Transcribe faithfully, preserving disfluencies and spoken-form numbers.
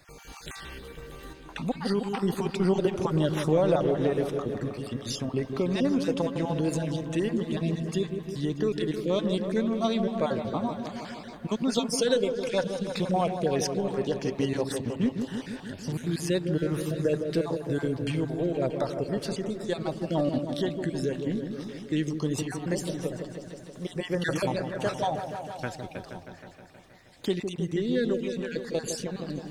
Bonjour, il faut toujours des premières fois, la relève comme toutes les émissions les connaît. Nous attendions deux invités, mais il y a un invité qui était au téléphone et que nous n'arrivons pas à joindre. Donc nous sommes seuls avec Clément Alperesco, on va dire que les meilleurs sont venus. Vous êtes le fondateur de Bureau à Partager, une société qui a maintenant quelques années, et vous connaissez quatre ans. Presque quatre ans. Quelle était l'idée à l'origine de la création